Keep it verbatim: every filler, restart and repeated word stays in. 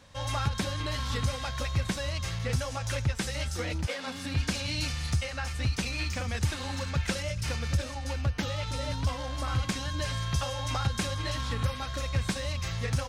Oh my goodness, you know my click is sick. You know my click is sick. Greg N I C E, N I C E, coming through with my click, coming through with my click. Oh my goodness, oh my goodness, you know my click is sick. You know